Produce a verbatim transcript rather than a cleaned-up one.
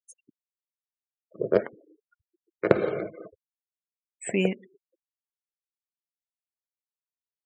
फिर